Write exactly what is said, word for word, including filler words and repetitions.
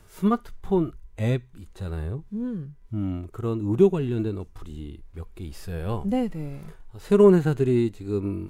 스마트폰 앱 있잖아요. 음. 음, 그런 의료 관련된 어플이 몇 개 있어요. 네네. 새로운 회사들이 지금